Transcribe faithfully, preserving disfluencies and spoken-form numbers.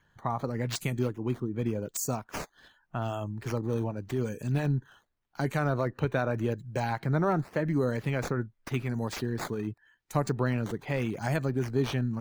profit. Like I just can't do like a weekly video. That sucks. Um, cause I really want to do it. And then I kind of like put that idea back. And then around February, I think I started taking it more seriously. Talked to Brandon. I was like, hey, I have like this vision.